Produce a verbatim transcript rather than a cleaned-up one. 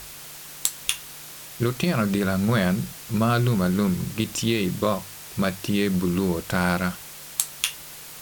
Lutino dyel ang'wen ma alum alum gitye i bok ma tye bulu otara.